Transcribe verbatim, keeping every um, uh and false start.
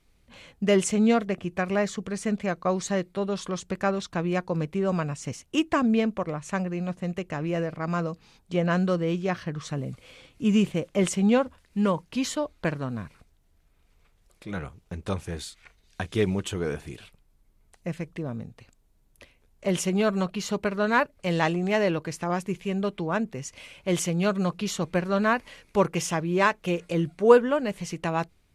del Señor de quitarla de su presencia a causa de todos los pecados que había cometido Manasés, y también por la sangre inocente que había derramado, llenando de ella Jerusalén. Y dice, el Señor no quiso perdonar. Claro, entonces, aquí hay mucho que decir. Efectivamente. El Señor no quiso perdonar en la línea de lo que estabas diciendo tú antes. El Señor no quiso perdonar porque sabía que el pueblo necesitaba